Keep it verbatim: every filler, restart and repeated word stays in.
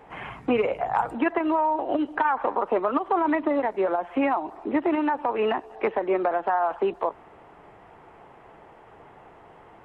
Mire, yo tengo un caso, por ejemplo, no solamente de la violación. Yo tenía una sobrina que salió embarazada así por